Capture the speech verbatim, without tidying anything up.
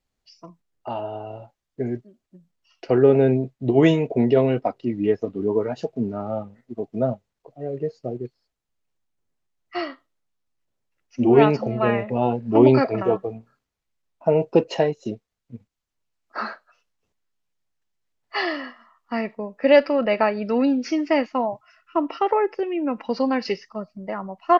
없어. 아, 그 응, 응. 결론은 노인 공경을 받기 위해서 노력을 하셨구나. 이거구나. 알겠어, 알겠어. 뭐야, 노인 정말 공경과 노인 화목하구나. 공격은 한 끗 차이지. 음, 아이고, 그래도 내가 이 노인 신세에서 한 팔 월쯤이면 벗어날 수 있을 것 같은데, 아마